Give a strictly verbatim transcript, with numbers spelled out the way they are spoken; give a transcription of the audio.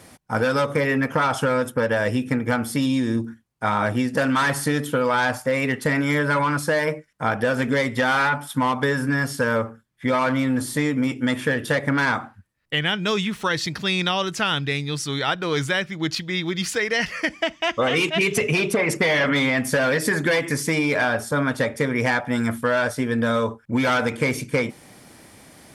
Uh, they're located in the Crossroads, but uh, he can come see you. Uh, he's done my suits for the last eight or ten years, I want to say. Uh, does a great job, small business. So if you all need a suit, make sure to check him out. And I know you fresh and clean all the time, Daniel, so I know exactly what you mean when you say that. Well, he he, t- he takes care of me, and so it's just great to see uh, so much activity happening for us, even though we are the K C K